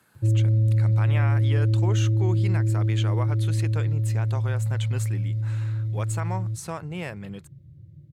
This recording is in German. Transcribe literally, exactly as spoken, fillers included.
Kampania je trošku jinak zabiežała, a co si to iniciátori jasnač myslili. Od samo so nie menujúci.